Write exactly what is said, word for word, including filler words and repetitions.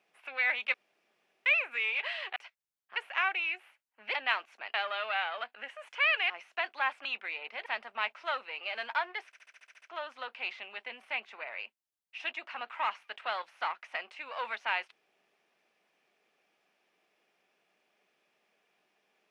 Swear he gets crazy. Miss Audie's the announcement. LOL. This is Tannis. I spent last inebriated scent of my clothing in an undisclosed location within Sanctuary. Should you come across the twelve socks and two oversized